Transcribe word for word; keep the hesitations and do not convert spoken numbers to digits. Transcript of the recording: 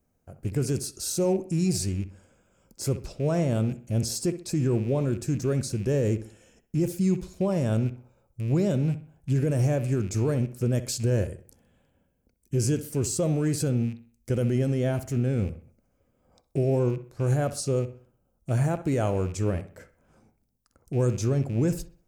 because it's so easy to plan and stick to your one or two drinks a day if you plan when you're going to have your drink the next day. Is it for some reason going to be in the afternoon? Or perhaps a, a happy hour drink? Or a drink with